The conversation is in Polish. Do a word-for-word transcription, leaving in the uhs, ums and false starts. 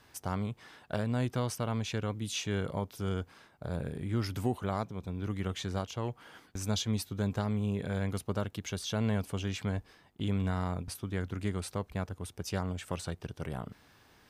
stami. No i to staramy się robić od już dwóch lat, bo ten drugi rok się zaczął. Z naszymi studentami gospodarki przestrzennej otworzyliśmy im na studiach drugiego stopnia taką specjalność foresight terytorialny.